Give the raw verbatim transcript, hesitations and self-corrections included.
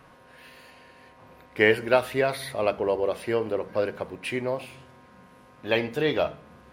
que es gracias a la colaboración de los padres capuchinos, la entrega